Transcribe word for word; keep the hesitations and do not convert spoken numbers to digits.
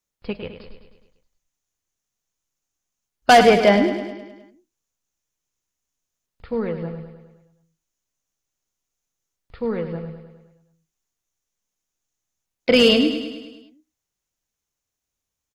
ticket, पर्यटन, tourism, tourism, train,